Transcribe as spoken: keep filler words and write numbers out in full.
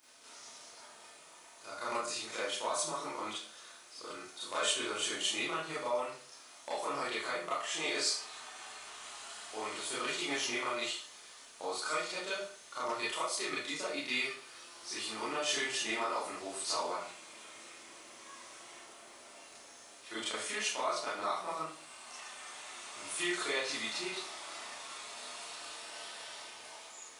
Da kann man sich einen kleinen Spaß machen und so ein, zum Beispiel so einen schönen Schneemann hier bauen, auch wenn heute kein Backschnee ist und es für den richtigen Schneemann nicht ausgereicht hätte, kann man hier trotzdem mit dieser Idee sich einen wunderschönen Schneemann auf den Hof zaubern. Ich wünsche euch viel Spaß beim Nachmachen und viel Kreativität.